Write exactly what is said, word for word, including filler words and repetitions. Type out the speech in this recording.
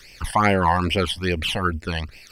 firearms as the absurd thing.